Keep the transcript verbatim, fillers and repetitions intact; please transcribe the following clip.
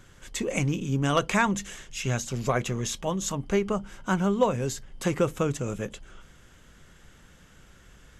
to any email account. She has to write a response on paper and her lawyers take a photo of it.